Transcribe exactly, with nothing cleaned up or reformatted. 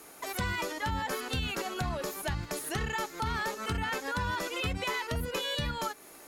Сальдо не гнутся, сарафан, городок, ребята смеют.